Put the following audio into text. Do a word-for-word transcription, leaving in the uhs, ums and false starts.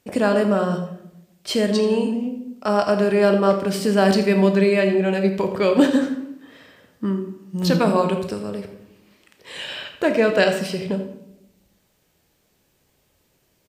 Králi má černý a, a Dorian má prostě zářivě modrý a nikdo neví po kom. hm. Třeba ho adoptovali. Tak jo, to je asi všechno.